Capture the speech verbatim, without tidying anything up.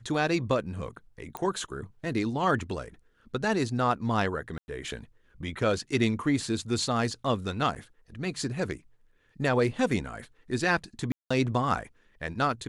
to add a button hook, a corkscrew, and a large blade, but that is not my recommendation because it increases the size of the knife and makes it heavy. Now, a heavy knife is apt to be laid by and not to